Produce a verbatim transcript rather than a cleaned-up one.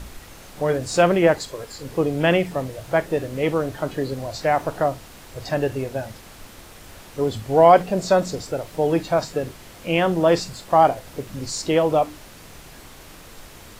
More than seventy experts, including many from the affected and neighboring countries in West Africa, attended the event. There was broad consensus that a fully tested and licensed product that can be scaled up